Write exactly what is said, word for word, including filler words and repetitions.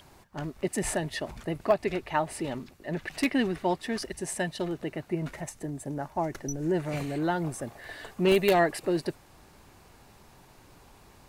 Um, it's essential. They've got to get calcium. And particularly with vultures, it's essential that they get the intestines and the heart and the liver and the lungs, and maybe are exposed to